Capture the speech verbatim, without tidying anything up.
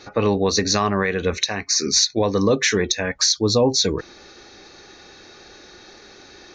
capital was exonerated of taxes, while the luxury tax was also removed.